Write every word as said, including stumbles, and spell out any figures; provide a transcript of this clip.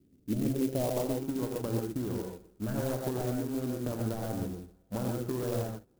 Mimi nitawabariki wakubarikiwa, naye wakulaaniwa nitamlaani. Mwanzo sura ya